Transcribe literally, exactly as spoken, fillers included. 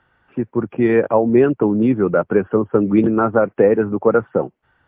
porque aumenta o nível da pressão sanguínea nas artérias do coração.